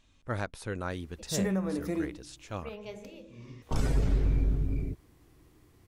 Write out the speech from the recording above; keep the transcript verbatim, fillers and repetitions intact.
Perhaps her naivete is her greatest charm.